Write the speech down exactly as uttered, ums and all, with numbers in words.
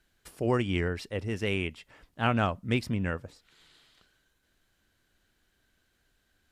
four years at his age. I don't know. Makes me nervous.